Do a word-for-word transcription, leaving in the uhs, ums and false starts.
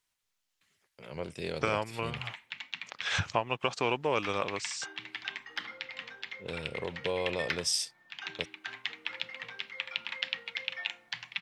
عملت ايه انت ولا رحت عم... فين؟ عمرك رحت اوروبا ولا لا بس؟ آه، اوروبا لا لسه.